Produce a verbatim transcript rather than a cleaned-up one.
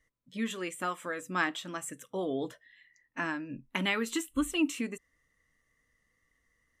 usually sell for as much unless it's old. Um, and I was just listening to this